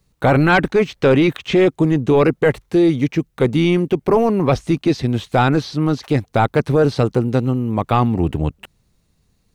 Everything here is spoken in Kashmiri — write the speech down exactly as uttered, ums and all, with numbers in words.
کرناٹکٕچ تٲریخ چھےٚ کُنہِ دورٕ پٮ۪ٹھ تہٕ یہِ چھُ قٔدیٖم تہٕ پرٛون وسطی کِس ہندوستانَس منٛز کینٛہہ طاقتور سلطنتن ہُنٛد مقام روٗدمُت۔